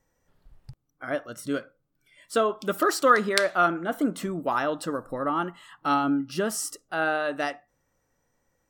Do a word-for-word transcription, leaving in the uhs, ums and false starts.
All right, let's do it. So the first story here, um, nothing too wild to report on, um, just uh, that